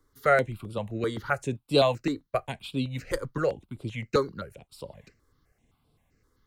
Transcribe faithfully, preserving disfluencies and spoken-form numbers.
therapy, for example, where you've had to delve deep, but actually you've hit a block because you don't know that side.